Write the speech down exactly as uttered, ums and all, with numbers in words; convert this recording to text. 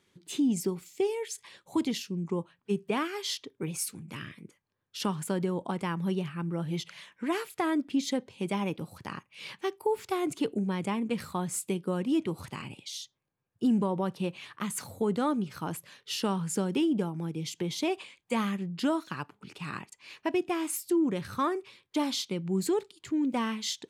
تیز و فرز خودشون رو به دشت رسوندند. شاهزاده و آدمهای همراهش رفتند پیش پدر دختر و گفتند که اومدن به خواستگاری دخترش. این بابا که از خدا میخواست شاهزاده‌ای دامادش بشه در جا قبول کرد و به دستور خان جشن بزرگی تون دشت